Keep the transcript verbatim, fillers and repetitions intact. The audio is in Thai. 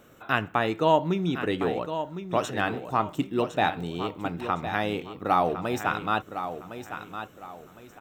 อ่านไปก็ไม่มีประโยชน์เพราะฉะนั้นความคิดลบแบบนี้มันทำให้เราไม่สามารถเราไม่สามารถเราไม่